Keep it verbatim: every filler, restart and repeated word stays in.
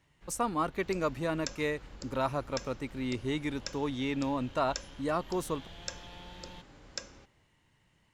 ಹೊಸ ಮಾರ್ಕೆಟಿಂಗ್ ಅಭಿಯಾನಕ್ಕೆ ಗ್ರಾಹಕರ ಪ್ರತಿಕ್ರಿಯೆ ಹೇಗಿರುತ್ತೋ ಏನೋ ಅಂತ ಯಾಕೋ ಸ್ವಲ್ಪ